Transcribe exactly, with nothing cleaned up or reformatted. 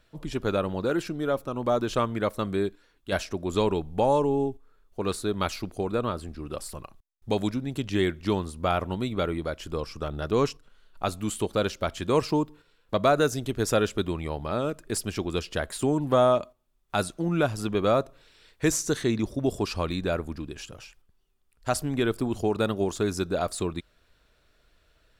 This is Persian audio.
پیش پدر و مادرشون میرفتن و بعدش هم میرفتن به گشت و گذار و بار و خلاصه مشروب خوردن و از این جور داستانا. با وجود اینکه جیر جونز برنامه‌ای برای بچه دار شدن نداشت، از دوست دخترش بچه دار شد و بعد از اینکه پسرش به دنیا آمد اسمشو گذاشت جکسون و از اون لحظه به بعد حس خیلی خوب و خوشحالی در وجودش داشت. تصمیم گرفته بود خوردن قرصای ضد افسردگی